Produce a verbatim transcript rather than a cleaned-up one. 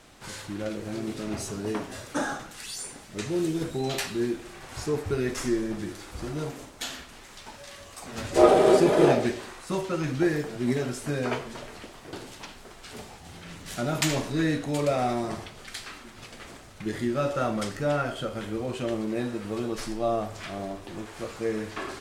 תפילה לרענן אותם ישראל. אז בואו נראה פה בסוף פרק ב', בסדר? סוף פרק ב'. סוף פרק ב' בגילת אסתר, אנחנו אחרי כל בחירת המלכה, איך שאחשוורוש שם מנהל את הדברים בצורה הלא כל כך